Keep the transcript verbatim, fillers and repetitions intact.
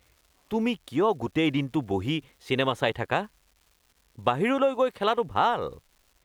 তুমি কিয় গোটেই দিনটো বহি চিনেমা চাই থাকা? বাহিৰলৈ গৈ খেলাটো ভাল!